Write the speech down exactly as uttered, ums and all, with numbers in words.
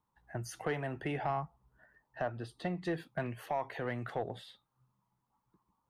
and screaming piha have distinctive and far-carrying calls.